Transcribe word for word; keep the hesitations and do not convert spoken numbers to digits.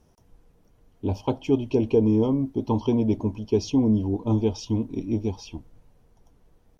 La fracture du calcanéum peut entraîner des complications au niveau inversion et éversion.